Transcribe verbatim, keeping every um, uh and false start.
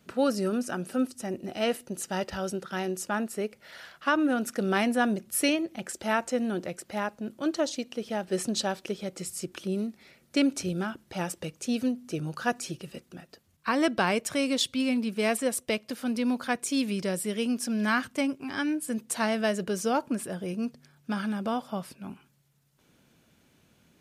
Symposiums am fünfzehnten elften zweitausenddreiundzwanzig haben wir uns gemeinsam mit zehn Expertinnen und Experten unterschiedlicher wissenschaftlicher Disziplinen dem Thema Perspektiven Demokratie gewidmet. Alle Beiträge spiegeln diverse Aspekte von Demokratie wider. Sie regen zum Nachdenken an, sind teilweise besorgniserregend, machen aber auch Hoffnung.